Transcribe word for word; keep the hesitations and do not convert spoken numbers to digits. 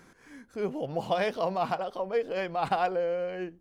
คือผมบอกให้เขามาแล้วเขาไม่เคยมาเลย